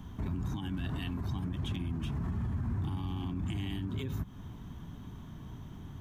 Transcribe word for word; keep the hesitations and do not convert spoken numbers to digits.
on climate and climate change. Um, and if